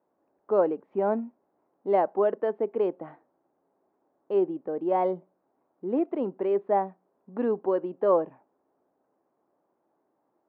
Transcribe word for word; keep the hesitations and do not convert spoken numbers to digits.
Colección La Puerta Secreta. Editorial Letra Impresa, Grupo Editor.